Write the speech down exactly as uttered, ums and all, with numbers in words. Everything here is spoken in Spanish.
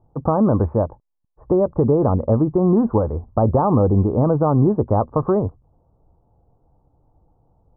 for Prime membership. Stay up to date on everything newsworthy by downloading the Amazon Music app for free.